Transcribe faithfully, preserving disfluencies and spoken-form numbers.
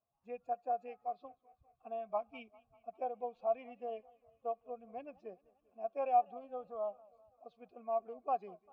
જે ચર્ચા છે એ કરશું અને બાકી અત્યારે બહુ સારી રીતે ડૉક્ટરોની મહેનત છે અને અત્યારે આપ જોઈ રહ્યો છો હોસ્પિટલમાં આપણે ઊભા છીએ